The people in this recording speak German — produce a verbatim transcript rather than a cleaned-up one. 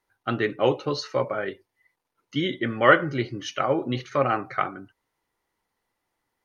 an den Autos vorbei, die im morgendlichen Stau nicht vorankamen.